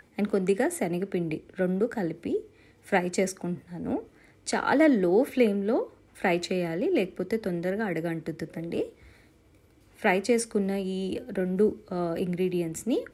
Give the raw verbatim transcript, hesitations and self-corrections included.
And కొద్దిగా శనగపిండి రెండు కలిపి ఫ్రై చేసుకుంటున్నాను. చాలా లో ఫ్లేమ్లో ఫ్రై చేయాలి, లేకపోతే తొందరగా అడుగంటుతుందండి. ఫ్రై చేసుకున్న ఈ రెండు ఇంగ్రీడియంట్స్ని